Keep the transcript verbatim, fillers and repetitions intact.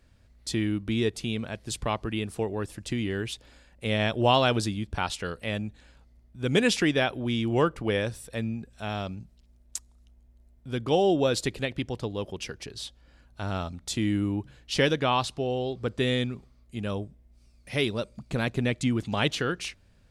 to be a team at this property in Fort Worth for two years, and while I was a youth pastor. And the ministry that we worked with, and um, the goal was to connect people to local churches, um, to share the gospel, but then, you know, hey, let, can I connect you with my church?